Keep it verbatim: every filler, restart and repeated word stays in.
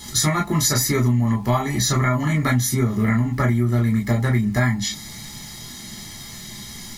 són la concessió d'un monopoli sobre una invenció durant un període limitat de vint anys.